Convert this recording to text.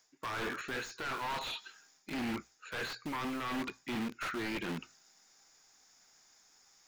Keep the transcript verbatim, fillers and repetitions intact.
bei Västerås im Västmanland in Schweden.